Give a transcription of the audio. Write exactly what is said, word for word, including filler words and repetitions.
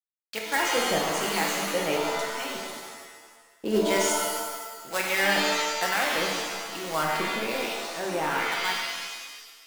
depresses him as he hasn't been able to paint. He just, when you're an artist, you want to create. Oh yeah.